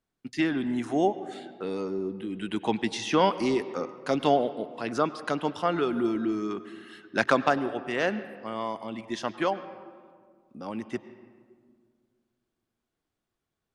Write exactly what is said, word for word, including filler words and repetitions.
le niveau euh, de, de, de compétition. Et euh, quand on, on, par exemple, quand on prend le, le, le, la campagne européenne en, en Ligue des Champions, ben on était